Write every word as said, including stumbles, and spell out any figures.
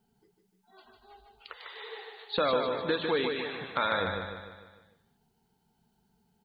So this week, I